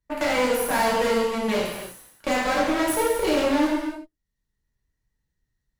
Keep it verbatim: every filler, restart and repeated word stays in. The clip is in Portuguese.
Porque eu saio daí, né? Porque agora começa a frio, né?